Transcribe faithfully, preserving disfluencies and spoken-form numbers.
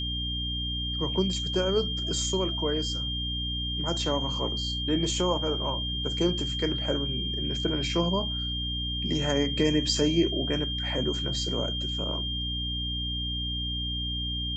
ما كنتش بتعرض الصوره الكويسه، ما حدش يعرفها خالص. لان الشهره فعلا، اه انت اتكلمت في جانب حلو، ان إن فعلا الشهره ليها جانب سيء وجانب حلو في نفس الوقت. ف